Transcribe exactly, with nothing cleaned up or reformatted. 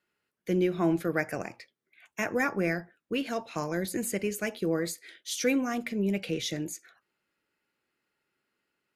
the new home for Recollect. At Routeware, we help haulers in cities like yours streamline communications,